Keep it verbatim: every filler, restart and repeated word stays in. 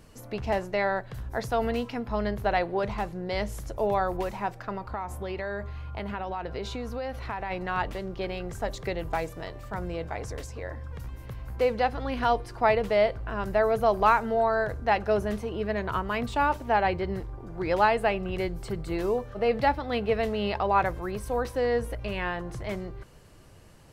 because there are so many components that I would have missed or would have come across later and had a lot of issues with had I not been getting such good advisement from the advisors here. They've definitely helped quite a bit. Um, there was a lot more that goes into even an online shop that I didn't realize I needed to do. They've definitely given me a lot of resources and, and